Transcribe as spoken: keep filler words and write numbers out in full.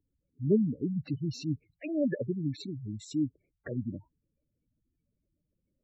ꯅꯪꯅ ꯑꯩꯒꯤ ꯆꯍꯤꯁꯤ ꯑꯩꯉꯣꯟꯗ ꯑꯗꯨꯝ ꯅꯤꯡꯁꯤꯡꯍꯜꯂꯤꯁꯤ ꯀꯔꯤꯒꯤꯅꯣ?